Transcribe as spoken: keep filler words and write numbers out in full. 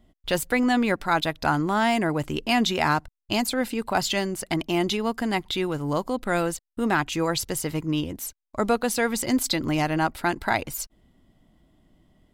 Just bring them your project online or with the Angie app, answer a few questions, and Angie will connect you with local pros who match your specific needs. Or book a service instantly at an upfront price.